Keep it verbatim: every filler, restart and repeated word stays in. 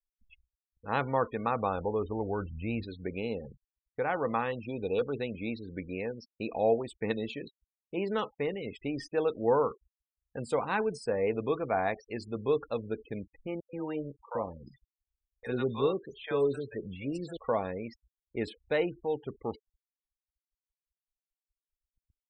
I've marked in my Bible those little words, Jesus began. Could I remind you that everything Jesus begins, He always finishes? He's not finished. He's still at work. And so I would say the book of Acts is the book of the continuing Christ. And the book shows us that Jesus Christ is faithful to perform